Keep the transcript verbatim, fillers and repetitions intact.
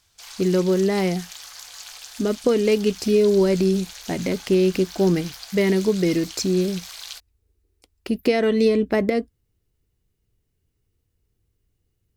i lobo laya ma polle gitye wadi pa dage ki kome bene gubedo tye kiketo lyel pa